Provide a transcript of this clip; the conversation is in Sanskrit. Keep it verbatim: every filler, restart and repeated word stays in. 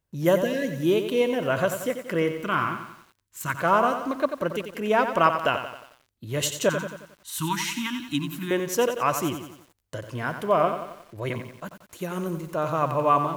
यदा एकेन रहस्यक्रेत्रा सकारात्मकप्रतिक्रिया प्राप्ता, यश्च सोशियल् इन्फ्लुयेन्सर् आसीत्, तत् ज्ञात्वा वयम् अत्यानन्दिताः अभवाम।